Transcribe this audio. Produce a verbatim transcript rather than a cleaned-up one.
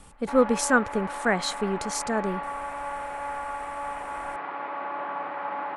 It will be something fresh for you to study.